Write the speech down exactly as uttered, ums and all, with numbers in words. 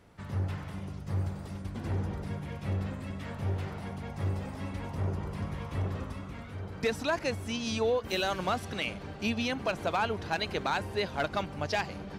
Tesla के CEO Elon Musk ने EVM पर सवाल उठाने के बाद से हड़कंप मचा है।